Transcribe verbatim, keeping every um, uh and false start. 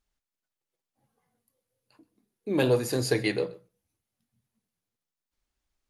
Me lo dicen seguido.